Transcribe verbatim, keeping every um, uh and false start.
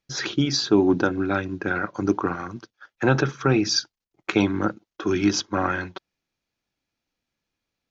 As he saw them lying there on the ground, another phrase came to his mind.